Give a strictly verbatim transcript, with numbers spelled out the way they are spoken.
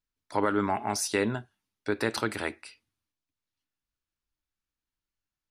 Probablement ancienne, peut-être grecque.